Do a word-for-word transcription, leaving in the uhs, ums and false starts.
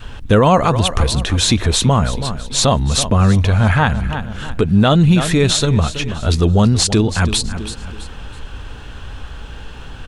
There are others present who seek her smiles, some aspiring to her hand, but none he fears so much as the one still absent.